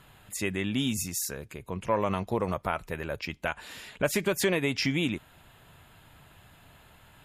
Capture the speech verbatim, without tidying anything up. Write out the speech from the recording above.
dell'ISIS che controllano ancora una parte della città. La situazione dei civili